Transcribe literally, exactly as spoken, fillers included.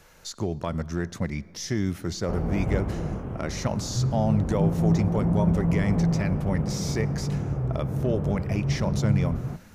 Scored by Madrid, twenty-two for Celta Vigo. Uh, shots on goal, fourteen point one per game to ten point six. Uh, four point eight shots only on